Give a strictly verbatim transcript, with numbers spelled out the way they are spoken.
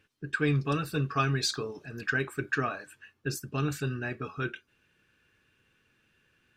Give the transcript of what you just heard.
Between Bonathan Primary School and the Drakeford Drive is the Bonathan Neighbourhood.